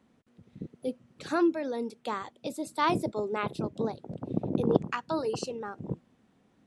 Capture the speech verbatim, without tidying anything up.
The Cumberland Gap is a sizable natural break in the Appalachian Mountain.